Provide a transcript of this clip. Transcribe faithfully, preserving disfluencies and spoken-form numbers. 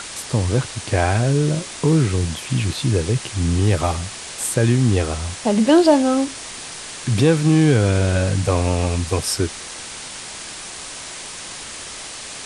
C'est en vertical. Aujourd'hui, je suis avec Mira. Salut Mira. Salut Benjamin. Bienvenue euh, dans, dans ce